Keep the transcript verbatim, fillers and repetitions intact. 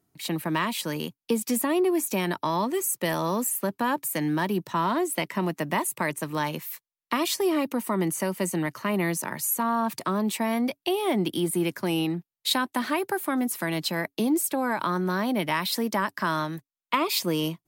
from Ashley is designed to withstand all the spills, slip-ups, and muddy paws that come with the best parts of life. Ashley high-performance sofas and recliners are soft, on-trend, and easy to clean. Shop the high-performance furniture in-store or online at ashley dot com. Ashley,